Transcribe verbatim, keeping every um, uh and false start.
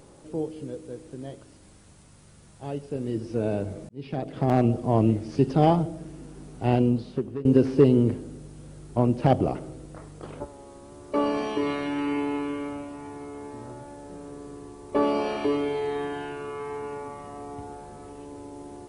fortunate that the next item is uh, Nishat Khan on sitar and Sukhvinder Singh on tabla.